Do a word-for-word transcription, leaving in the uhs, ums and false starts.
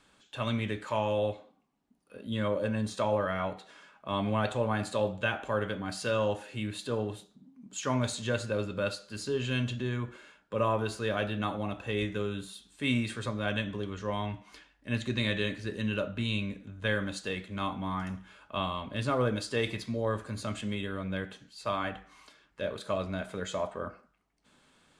telling me to call, you know, an installer out. Um, when I told him I installed that part of it myself, he still strongly suggested that was the best decision to do. But obviously I did not want to pay those fees for something I didn't believe was wrong. And it's a good thing I didn't, because it ended up being their mistake, not mine. Um, and it's not really a mistake, it's more of consumption meter on their side that was causing that for their software.